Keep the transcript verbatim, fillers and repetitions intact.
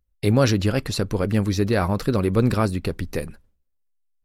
Et moi je dirais que ça pourrait bien vous aider à rentrer dans les bonnes grâces du capitaine.